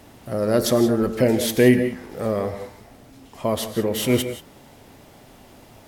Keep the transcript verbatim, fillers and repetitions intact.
Uh, that's under the Penn State uh, hospital system.